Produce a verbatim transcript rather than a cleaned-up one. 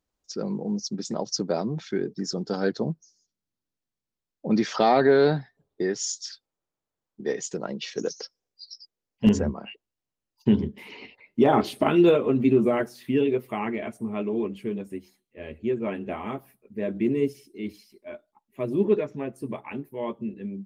um es ein bisschen aufzuwärmen für diese Unterhaltung. Und die Frage ist, wer ist denn eigentlich Philipp? Erzähl mal. Ja, spannende und wie du sagst, schwierige Frage. Erstmal hallo und schön, dass ich äh, hier sein darf. Wer bin ich? Ich äh, versuche das mal zu beantworten im